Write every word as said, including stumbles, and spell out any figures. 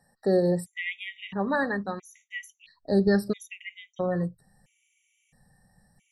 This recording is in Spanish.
que es romana, entonces ellos no todo el